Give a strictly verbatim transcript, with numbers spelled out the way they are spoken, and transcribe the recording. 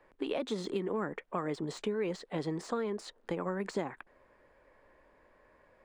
The edges in art are as mysterious as in science they are exact.